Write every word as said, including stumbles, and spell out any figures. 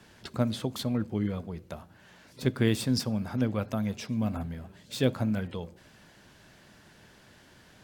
독특한 속성을 보유하고 있다. 즉 그의 신성은 하늘과 땅에 충만하며 시작한 날도